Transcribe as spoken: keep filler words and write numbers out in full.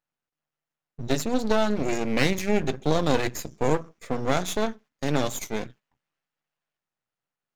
This was done with major diplomatic support from Russia and Austria.